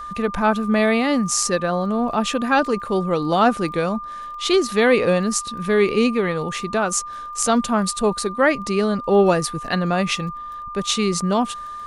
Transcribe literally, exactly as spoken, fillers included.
"Get a part of Marianne," said Eleanor. "I should hardly call her a lively girl. She is very earnest, very eager in all she does, sometimes talks a great deal and always with animation, but she is not